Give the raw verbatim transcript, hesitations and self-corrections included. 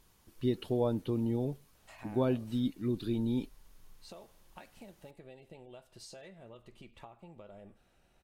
Pietro Antonio, Gualdi Lutrini. So I can't think of anything left to say. I love to keep talking, but I'm